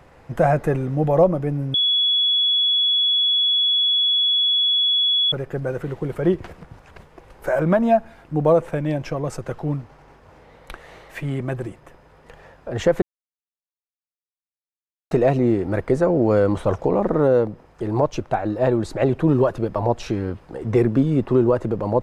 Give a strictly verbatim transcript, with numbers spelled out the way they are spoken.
انتهت المباراه ما بين فريقين بهدفين لكل فريق في المانيا. المباراه الثانيه ان شاء الله ستكون في مدريد. انا شايف الاهلي مركزه ومستر كولر الماتش بتاع الاهلي والاسماعيلي طول الوقت بيبقى ماتش ديربي، طول الوقت بيبقى ماتش